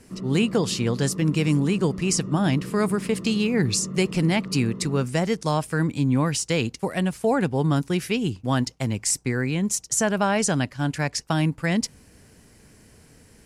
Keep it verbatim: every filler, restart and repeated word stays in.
Legal Shield has been giving legal peace of mind for over fifty years. They connect you to a vetted law firm in your state for an affordable monthly fee. Want an experienced set of eyes on a contract's fine print?